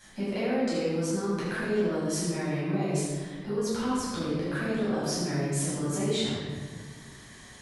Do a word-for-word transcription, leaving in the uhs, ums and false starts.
If Eridu was not the cradle of the Sumerian race, it was possibly the cradle of Sumerian civilization.